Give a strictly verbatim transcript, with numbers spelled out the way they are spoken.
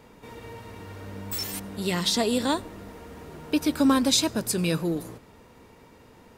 Ja, Sha'ira? Bitte Commander Shepard zu mir hoch.